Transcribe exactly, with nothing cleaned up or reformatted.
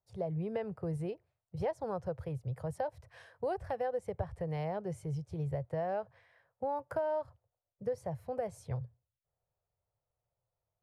qu'il a lui-même causé via son entreprise Microsoft ou au travers de ses partenaires, de ses utilisateurs ou encore de sa fondation.